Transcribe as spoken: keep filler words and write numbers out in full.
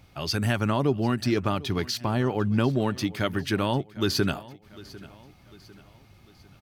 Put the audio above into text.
and have an auto warranty about to expire or no warranty coverage at all? Listen up.